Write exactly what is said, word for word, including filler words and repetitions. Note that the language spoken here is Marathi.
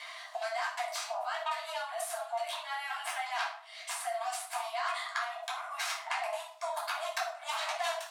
मला अजिबात नाही आवडत समुद्रकिनाऱ्यावर जायला. सर्व स्त्रिया आणि पुरुष आणि तो आणि कपडे हातात